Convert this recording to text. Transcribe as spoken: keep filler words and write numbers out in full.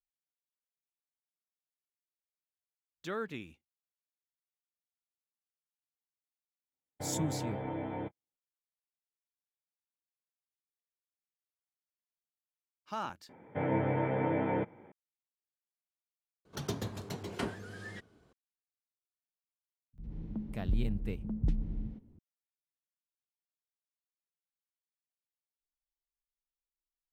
Dirty. Sucio. Hot. Caliente.